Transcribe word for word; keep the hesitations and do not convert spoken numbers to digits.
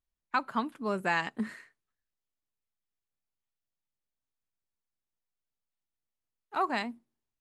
How comfortable is that? Okay.